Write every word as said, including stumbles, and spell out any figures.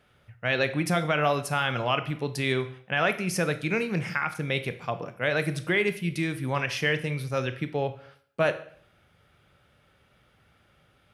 right? Like we talk about it all the time and a lot of people do. And I like that you said, like, you don't even have to make it public, right? Like it's great if you do, if you want to share things with other people, but